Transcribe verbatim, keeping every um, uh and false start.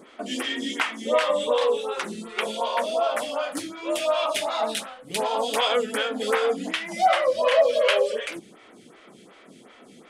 Oh, I remember.